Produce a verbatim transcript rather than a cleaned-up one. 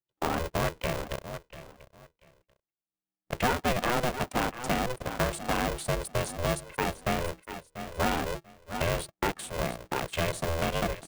on orchid. Dropping out of the top ten for the first time since this list has been run is Excellent by Jason Williams.